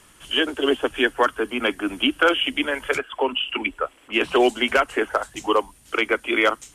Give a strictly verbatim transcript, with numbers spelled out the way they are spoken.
Gen trebuie să fie foarte bine gândită și, bineînțeles, construită. Este o obligație să asigurăm pregătirea